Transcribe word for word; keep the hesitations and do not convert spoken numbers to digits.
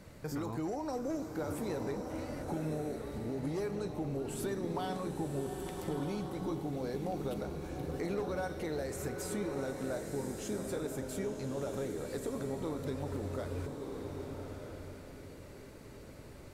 Eso, Lo ¿no? que uno busca, fíjate, como gobierno y como ser humano y como político y como demócrata, es lograr que la excepción, la, la corrupción sea la excepción y no la regla. Eso es lo que nosotros tenemos que buscar.